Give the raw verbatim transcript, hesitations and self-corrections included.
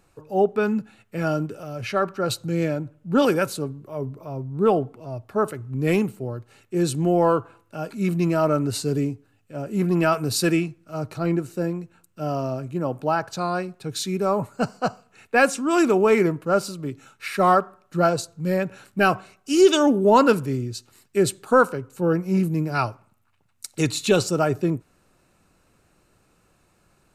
Open and uh, sharp-dressed man, really that's a, a, a real uh, perfect name for it, is more uh, evening out on the city, uh, evening out in the city uh, kind of thing. Uh, you know, black tie, tuxedo. That's really the way it impresses me. Sharp-dressed man. Now, either one of these is perfect for an evening out. It's just that I think